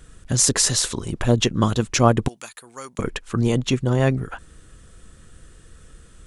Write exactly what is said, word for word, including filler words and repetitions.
As successfully, Paget might have tried to pull back a rowboat from the edge of Niagara.